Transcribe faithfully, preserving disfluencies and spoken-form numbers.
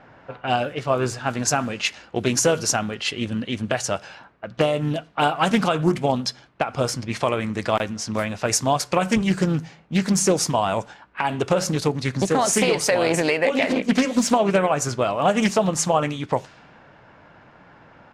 uh, if I was having a sandwich or being served a sandwich, even even better, then uh, I think I would want that person to be following the guidance and wearing a face mask. But I think you can you can still smile, and the person you're talking to can you still can't see, see your it smile. so easily. Well, you can, people can smile with their eyes as well. And I think if someone's smiling at you properly,